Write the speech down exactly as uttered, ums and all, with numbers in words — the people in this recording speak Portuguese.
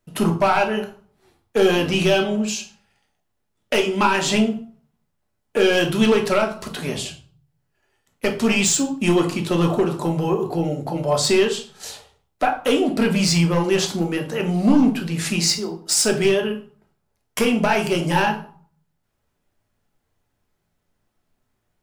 deturpar, uh, digamos, a imagem uh, do eleitorado português. É por isso, e eu aqui estou de acordo com, com, com vocês, pá, é imprevisível neste momento, é muito difícil saber quem vai ganhar